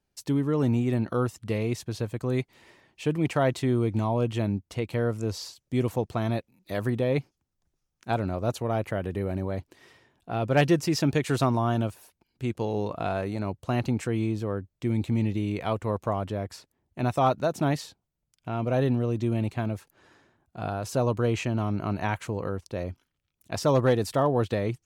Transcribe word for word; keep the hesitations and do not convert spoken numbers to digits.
Do we really need an Earth Day specifically? Shouldn't we try to acknowledge and take care of this beautiful planet every day? I don't know. That's what I try to do anyway. Uh, but I did see some pictures online of people, uh, you know, planting trees or doing community outdoor projects. And I thought, that's nice. Uh, but I didn't really do any kind of uh, celebration on, on actual Earth Day. I celebrated Star Wars Day